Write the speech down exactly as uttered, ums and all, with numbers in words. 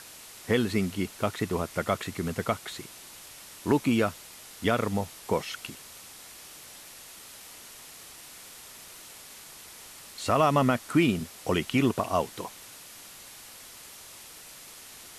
Helsinki kaksituhattakaksikymmentäkaksi. Lukija Jarmo Koski. Salama McQueen oli kilpa-auto.